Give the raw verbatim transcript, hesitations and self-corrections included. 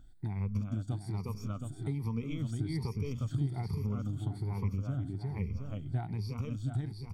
Nou, dus, dus dat is dat, dat, dat een van de eerste strategisch goed uitgevoerde organisatie dit jaar. Ja, dus het hele